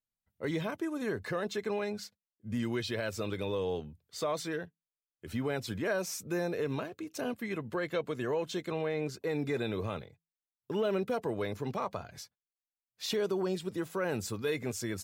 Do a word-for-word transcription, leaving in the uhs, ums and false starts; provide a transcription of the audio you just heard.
Are you happy with your current chicken wings? Do you wish you had something a little saucier? If you answered yes, then it might be time for you to break up with your old chicken wings and get a new honey. Lemon pepper wing from Popeyes. Share the wings with your friends so they can see it's